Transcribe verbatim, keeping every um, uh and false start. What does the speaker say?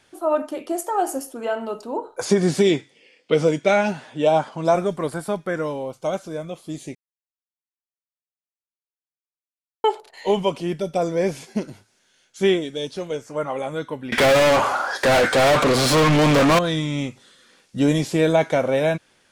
Por favor, ¿qué, qué estabas estudiando tú? Sí, sí, sí. Pues ahorita ya un largo proceso, pero estaba estudiando física. Un poquito tal vez. Sí, de hecho, pues bueno, hablando de complicado, cada, cada proceso es un mundo, ¿no? Y yo inicié la carrera